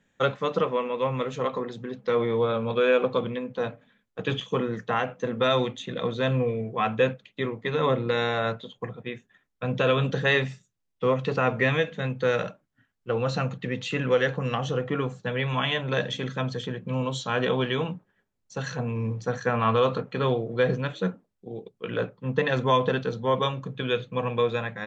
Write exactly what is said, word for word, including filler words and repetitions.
بقالك فترة، فالموضوع ملوش علاقة بالسبليت أوي. هو الموضوع له علاقة بإن أنت هتدخل تعتل بقى وتشيل أوزان وعدات كتير وكده، ولا هتدخل خفيف. فأنت لو أنت خايف تروح تتعب جامد، فأنت لو مثلا كنت بتشيل وليكن عشرة كيلو في تمرين معين، لا شيل خمسة، شيل اتنين ونص عادي أول يوم. سخن سخن عضلاتك كده وجهز نفسك، وتاني أسبوع أو تالت أسبوع بقى ممكن تبدأ تتمرن بأوزانك عادي.